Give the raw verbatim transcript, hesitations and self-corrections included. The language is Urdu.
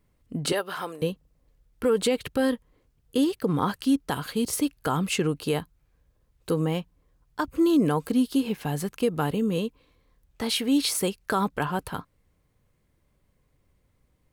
جب ہم نے پروجیکٹ پر ایک ماہ کی تاخیر سے کام شروع کیا تو میں اپنی نوکری کی حفاظت کے بارے میں تشویش سے کانپ رہا تھا۔